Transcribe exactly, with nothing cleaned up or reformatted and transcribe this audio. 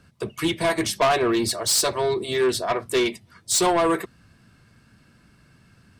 The prepackaged binaries are several years out of date, so I recommend